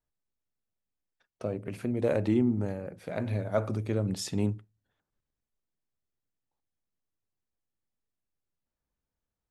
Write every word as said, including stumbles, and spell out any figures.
طيب الفيلم ده قديم، آه، في انهي عقد كده من السنين؟